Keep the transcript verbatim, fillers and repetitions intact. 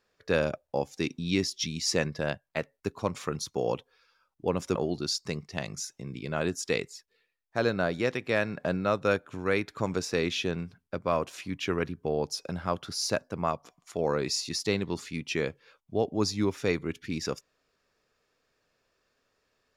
of the E S G Center at the Conference Board, one of the oldest think tanks in the United States. Helena, yet again, another great conversation about future-ready boards and how to set them up for a sustainable future. What was your favorite piece of?